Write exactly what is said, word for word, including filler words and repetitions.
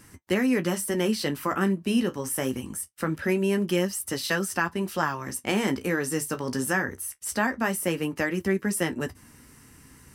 They're your destination for unbeatable savings, from premium gifts to show-stopping flowers and irresistible desserts. Start by saving thirty-three percent with